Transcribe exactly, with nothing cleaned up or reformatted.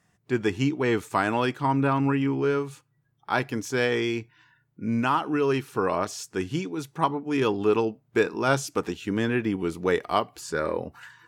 Did the heat wave finally calm down where you live? I can say not really for us. The heat was probably a little bit less, but the humidity was way up. So